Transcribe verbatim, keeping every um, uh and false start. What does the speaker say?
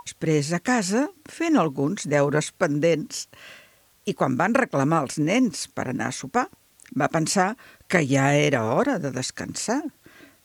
Després a casa fent alguns deures pendents. I quan van reclamar els nens per anar a sopar, va pensar que ja era hora de descansar.